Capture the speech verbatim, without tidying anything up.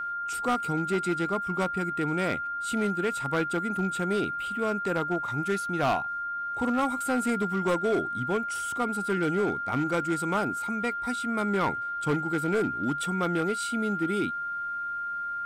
추가 경제 제재가 불가피하기 때문에 시민들의 자발적인 동참이 필요한 때라고 강조했습니다. 코로나 확산세에도 불구하고 이번 추수감사절 연휴 남가주에서만 삼백팔십만 명, 전국에서는 오천만 명의 시민들이